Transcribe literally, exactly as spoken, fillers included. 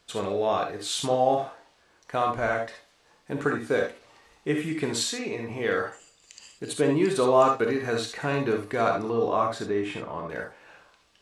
this one a lot. It's small, compact, and pretty thick. If you can see in here, it's been used a lot, but it has kind of gotten a little oxidation on there.